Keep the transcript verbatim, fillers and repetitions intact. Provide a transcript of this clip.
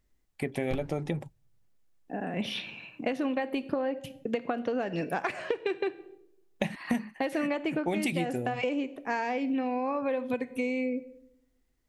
Que te duele todo el tiempo. Ay, es un gatico de, de cuántos años. Ah. Es un gatico Un que ya chiquito. está viejito. Ay, no, pero ¿por qué?